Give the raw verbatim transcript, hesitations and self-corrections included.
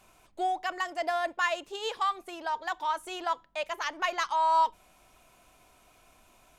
กูกำลังจะเดินไปที่ห้องซีล็อกแล้วขอซีล็อกเอกสารใบลาออก